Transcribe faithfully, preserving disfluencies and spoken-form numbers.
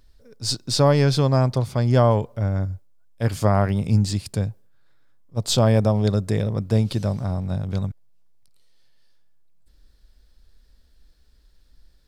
Z- zou je zo'n aantal van jouw uh, ervaringen, inzichten, wat zou je dan willen delen? Wat denk je dan aan, uh, Willem?